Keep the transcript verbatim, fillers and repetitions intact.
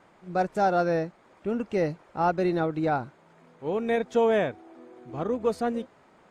ಬರ್ಚಾರದೆ ಟುಂಡ್ಕೆ ಆಬೆರಿ ನವಡಿಯಾ ಓ ನೆರ್ಚೋವೇರ್ ಭರು ಗೊಸಾನಿ